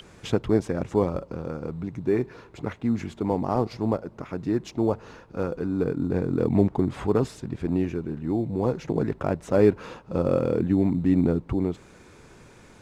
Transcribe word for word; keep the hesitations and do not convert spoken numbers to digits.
باش التوانسه يعرفوها بالكدا، باش نحكيو جوستومون معاهم شنو هما التحديات، شنو هو ممكن الفرص اللي في النيجر اليوم، وشنو هو اللي قاعد صاير اليوم بين تونس